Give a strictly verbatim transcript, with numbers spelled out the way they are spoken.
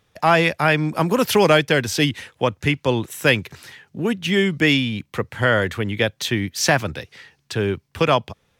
I, I'm I'm going to throw it out there to see what people think. Would you be prepared when you get to seventy to put up